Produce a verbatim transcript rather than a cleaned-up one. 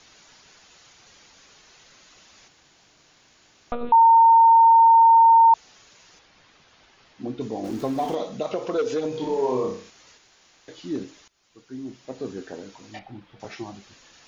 Muito bom. Então dá pra, dá pra, por exemplo... Aqui, eu tenho... Pra tu ver, cara, como eu tô apaixonado aqui.